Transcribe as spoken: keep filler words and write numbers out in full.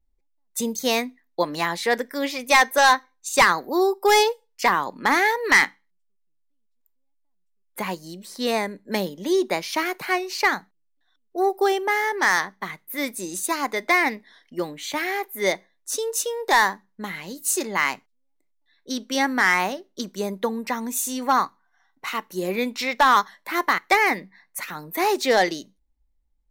今天我们要说的故事叫做《小乌龟找妈妈》。在一片美丽的沙滩上，乌龟妈妈把自己下的蛋用沙子轻轻地埋起来，一边埋一边东张西望，怕别人知道她把蛋藏在这里。